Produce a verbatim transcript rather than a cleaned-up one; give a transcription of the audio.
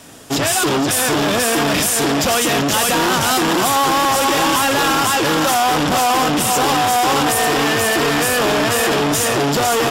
جای قدم های علم داد پاکستانه جای